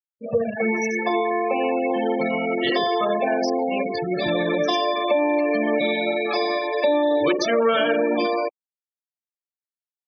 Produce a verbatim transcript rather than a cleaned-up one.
Would you run?